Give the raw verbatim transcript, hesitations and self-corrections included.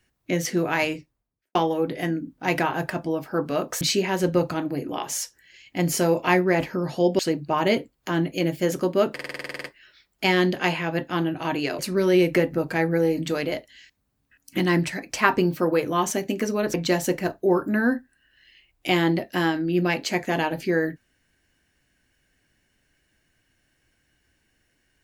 is who I followed, and I got a couple of her books. She has a book on weight loss. And so I read her whole book. I actually bought it on, in a physical book, and I have it on an audio. It's really a good book. I really enjoyed it. And I'm tra- tapping for weight loss, I think is what it's like. Jessica Ortner. And um, you might check that out if you're